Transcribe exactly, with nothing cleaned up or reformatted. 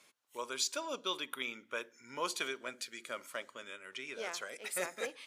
Well, there's still a Build It Green, but most of it went to become Franklin Energy. That's yeah, right. Exactly.